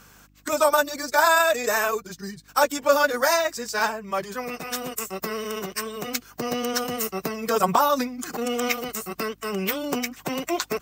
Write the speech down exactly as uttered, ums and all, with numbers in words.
Cause all my niggas got it out the streets. I keep a hundred racks inside my jeans. Cause I'm ballin'.